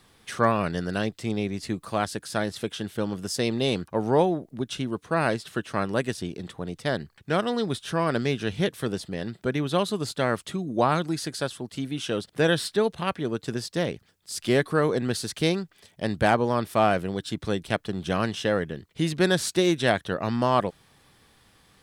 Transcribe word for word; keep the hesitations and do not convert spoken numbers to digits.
Tron in the nineteen eighty-two classic science fiction film of the same name, a role which he reprised for Tron Legacy in twenty ten. Not only was Tron a major hit for this man, but he was also the star of two wildly successful T V shows that are still popular to this day. Scarecrow and Missus King, and Babylon five, in which he played Captain John Sheridan. He's been a stage actor, a model,